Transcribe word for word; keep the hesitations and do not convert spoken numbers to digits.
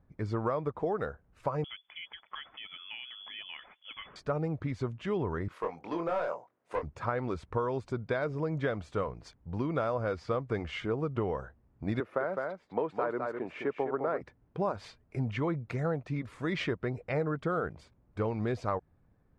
is around the corner. Find a stunning piece of jewelry from Blue Nile. From timeless pearls to dazzling gemstones, Blue Nile has something she'll adore. Need it fast? fast? Most, Most items, items can, can ship, ship overnight. overnight. Plus, enjoy guaranteed free shipping and returns. Don't miss our